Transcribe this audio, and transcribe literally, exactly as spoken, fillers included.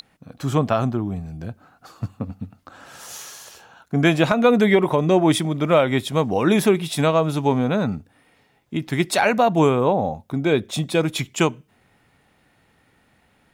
두 손 다 흔들고 있는데. 근데 이제 한강대교를 건너보신 분들은 알겠지만 멀리서 이렇게 지나가면서 보면은 이 되게 짧아 보여요. 근데 진짜로 직접